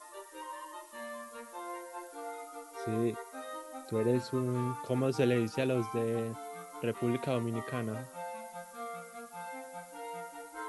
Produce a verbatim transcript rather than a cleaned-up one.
Sí, tú eres un, ¿cómo se le dice a los de República Dominicana?